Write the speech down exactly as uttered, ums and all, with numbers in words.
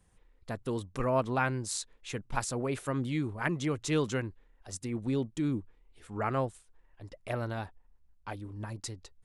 that those broad lands should pass away from you and your children, as they will do if Ranulf and Eleanor are united.